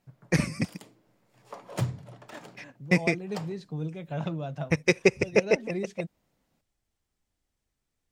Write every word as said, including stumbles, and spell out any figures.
वो already fridge खोल के खड़ा हुआ था, तो कह रहा फ्रिज के